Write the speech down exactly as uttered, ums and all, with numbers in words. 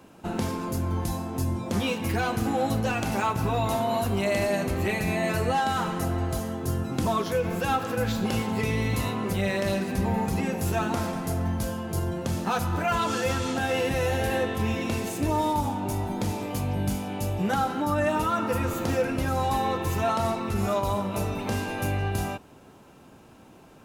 Никому до того нет дела, может, завтрашний день не сбудется. Отправленное письмо на мой адрес вернется вновь.